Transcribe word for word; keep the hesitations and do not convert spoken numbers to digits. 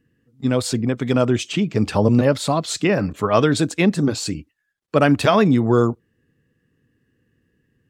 you know, significant other's cheek and tell them they have soft skin. For others, it's intimacy. But I'm telling you, we're